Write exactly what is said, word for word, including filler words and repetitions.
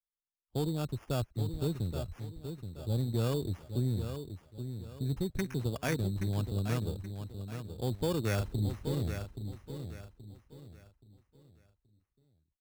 Holding on to stuff imprisons us. Letting go is freeing. You can take pictures of items you want to remember. Old photographs can be scanned.